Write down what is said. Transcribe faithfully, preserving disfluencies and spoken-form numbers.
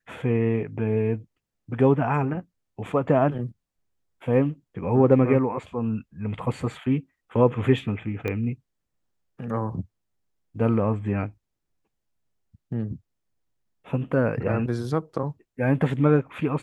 في ب- بجودة أعلى وفي وقت أقل. مم. فاهم؟ يبقى هو ده مم. مجاله أصلا اللي متخصص فيه، فهو بروفيشنال فيه. فاهمني؟ اه. ده اللي قصدي يعني. مم. فأنت يعني، بالظبط اه. يعني أنت في دماغك في